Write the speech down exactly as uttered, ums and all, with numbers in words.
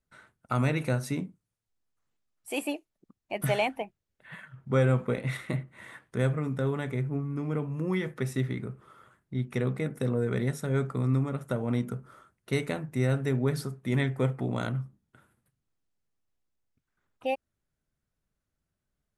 América, sí. Sí, sí, excelente. Bueno, pues te voy a preguntar una que es un número muy específico y creo que te lo deberías saber que un número está bonito. ¿Qué cantidad de huesos tiene el cuerpo humano? ¿Qué